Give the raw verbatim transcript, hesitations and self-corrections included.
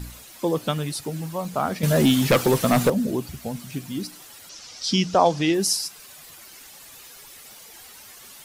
colocando isso como vantagem, né? E já colocando até um outro ponto de vista, que talvez